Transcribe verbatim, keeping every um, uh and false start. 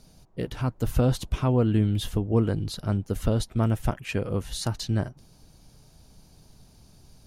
It had the first power looms for woolens and the first manufacture of satinette.